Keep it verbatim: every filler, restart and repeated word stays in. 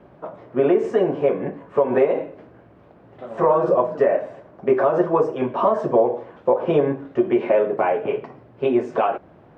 releasing him from the throes of death, because it was impossible for him to be held by it. He is God.